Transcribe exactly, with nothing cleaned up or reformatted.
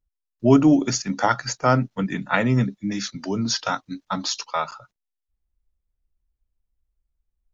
Urdu ist in Pakistan und in einigen indischen Bundesstaaten Amtssprache.